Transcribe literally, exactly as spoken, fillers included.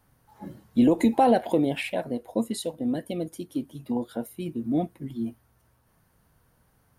Il occupa la première chaire des professeurs de mathématiques et d'hydrographie de Montpellier.